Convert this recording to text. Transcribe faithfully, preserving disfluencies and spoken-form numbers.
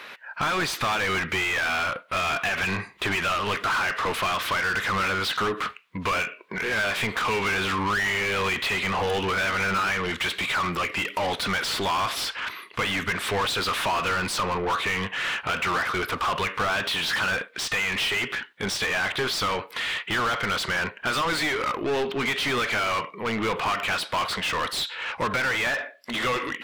I always thought it would be uh, uh, Evan to be the like the high-profile fighter to come out of this group, but yeah, I think COVID has really taken hold with Evan and I, and we've just become like the ultimate sloths. But you've been forced as a father and someone working uh, directly with the public, Brad, to just kind of stay in shape and stay active. So you're repping us, man. As long as you, uh, we'll we'll get you like a Wing Wheel Podcast boxing shorts, or better yet, you go